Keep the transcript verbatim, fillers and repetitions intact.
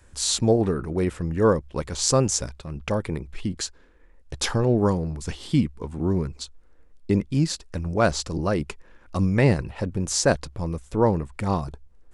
smoldered away from Europe like a sunset on darkening peaks. Eternal Rome was a heap of ruins. In east and west alike, a man had been set upon the throne of God.